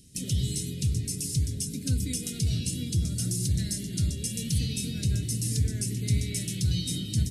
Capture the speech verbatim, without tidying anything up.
Because we want to launch new products, and uh, we've been sitting behind our computer every day and like